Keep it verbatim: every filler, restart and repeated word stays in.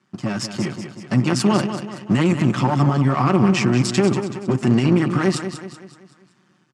Cast Q. And guess what? Now you can call them on your auto insurance too, with the name of your price.